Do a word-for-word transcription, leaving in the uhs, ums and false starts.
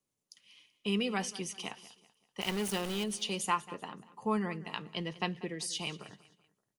Amy rescues Kif. The Amazonians chase after them, cornering them in the Femputer's chamber.